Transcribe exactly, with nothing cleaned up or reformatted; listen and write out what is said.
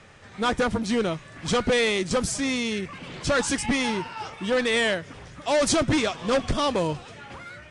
Knockdown from Juna. Jump A, jump C, charge six B. You're in the air. Oh, jump B. No combo.